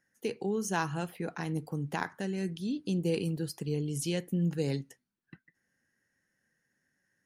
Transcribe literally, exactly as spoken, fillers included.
Ursache für eine Kontaktallergie in der industrialisierten Welt.